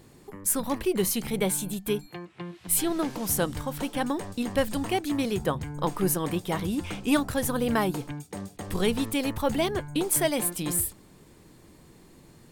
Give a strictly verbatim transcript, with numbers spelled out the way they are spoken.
sont remplis de sucre et d'acidité. Si on en consomme trop fréquemment, ils peuvent donc abîmer les dents, en causant des caries et en creusant l'émail. Pour éviter les problèmes, une seule astuce.